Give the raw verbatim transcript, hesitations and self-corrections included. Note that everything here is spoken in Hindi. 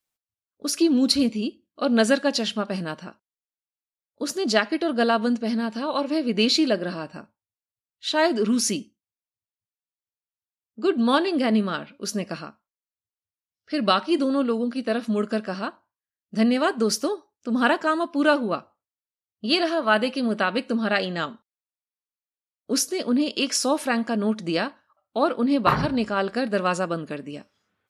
उसकी मूछें थी और नजर का चश्मा पहना था। उसने जैकेट और गलाबंद पहना था और वह विदेशी लग रहा था, शायद रूसी। गुड मॉर्निंग गैनीमार, उसने कहा। फिर बाकी दोनों लोगों की तरफ मुड़कर कहा, धन्यवाद दोस्तों, तुम्हारा काम अब पूरा हुआ। ये रहा वादे के मुताबिक तुम्हारा इनाम। उसने उन्हें एक सौ फ्रैंक का नोट दिया और उन्हें बाहर निकालकर दरवाजा बंद कर दिया।